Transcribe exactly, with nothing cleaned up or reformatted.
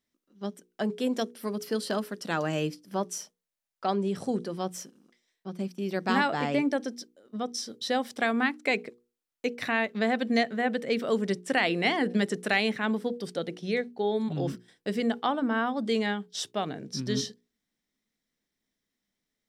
wat een kind dat bijvoorbeeld veel zelfvertrouwen heeft, wat kan die goed of wat, wat heeft die er baat nou, bij? Nou, ik denk dat het wat zelfvertrouwen maakt. Kijk, ik ga, we, hebben het net, we hebben het even over de trein. Hè? Met de trein gaan bijvoorbeeld, of dat ik hier kom. Mm. Of we vinden allemaal dingen spannend. Mm-hmm. Dus